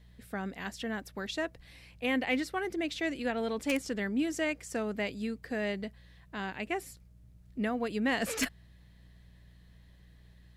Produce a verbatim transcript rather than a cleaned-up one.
from Astronauts Worship. And I just wanted to make sure that you got a little taste of their music so that you could, uh, I guess, know what you missed.